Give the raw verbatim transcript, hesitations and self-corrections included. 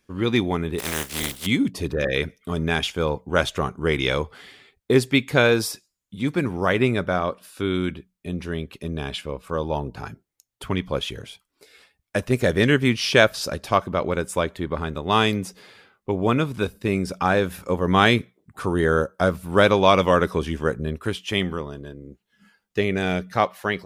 really wanted to interview you today on Nashville Restaurant Radio is because you've been writing about food and drink in Nashville for a long time, twenty plus years. I think I've interviewed chefs. I talk about what it's like to be behind the lines. But one of the things I've, over my career, I've read a lot of articles you've written, and Chris Chamberlain and Dana Kopp Franklin.